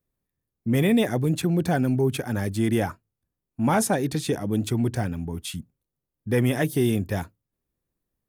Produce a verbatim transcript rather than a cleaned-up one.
Menene abincin mutanen Bauchi a Najeriya? Masa ita ce abincin mutanen Bauchi. Da me ake yin ta?